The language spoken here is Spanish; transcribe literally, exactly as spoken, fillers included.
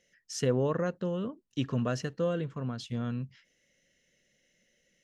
Se borra todo y con base a toda la información